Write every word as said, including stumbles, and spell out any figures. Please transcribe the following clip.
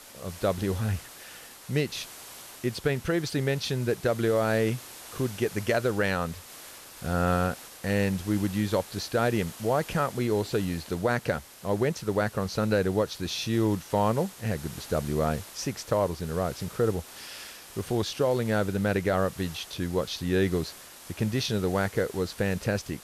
of W A. Mitch, it's been previously mentioned that W A could get the Gather round uh, and we would use Optus Stadium. Why can't we also use the Wacker? I went to the Wacker on Sunday to watch the Shield final. How good was W A? Six titles in a row. It's incredible. Before strolling over the Matagara Bridge to watch the Eagles. The condition of the Wacker was fantastic.